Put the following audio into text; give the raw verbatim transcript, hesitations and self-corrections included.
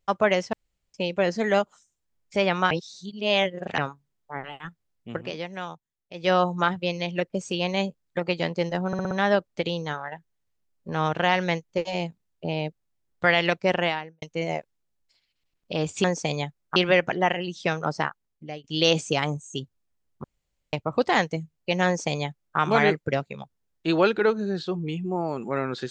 O por eso, sí, por eso lo se llama healer, ¿verdad? Porque Ujú. ellos no, ellos más bien es lo que siguen, es, lo que yo entiendo es un- una doctrina, ¿verdad? No realmente eh, para lo que realmente eh, sí enseña. Sirve pa- la religión, o sea, la iglesia en sí. Es pues justamente que nos enseña a amar Bueno, al prójimo. igual creo que Jesús mismo, bueno, no sé